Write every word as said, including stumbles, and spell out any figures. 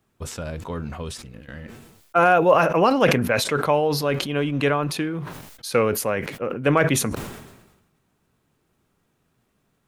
with uh, Gordon hosting it, right? Uh, well, a lot of like investor calls, like, you know, you can get onto. So it's like uh, there might be some